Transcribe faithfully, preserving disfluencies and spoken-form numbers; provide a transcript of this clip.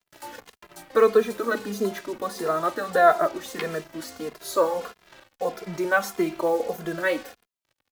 protože tuhle písničku posílá Matilda a už si jdeme pustit song od Dynasty Call of the Night.